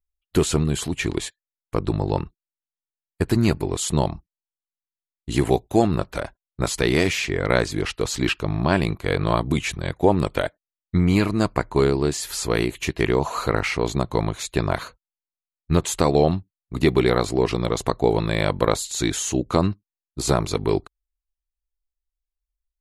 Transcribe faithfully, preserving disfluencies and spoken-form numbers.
«Что со мной случилось?» — подумал он. Это не было сном. Его комната, настоящая, разве что слишком маленькая, но обычная комната, мирно покоилась в своих четырех хорошо знакомых стенах. Над столом, где были разложены распакованные образцы сукон, зам забыл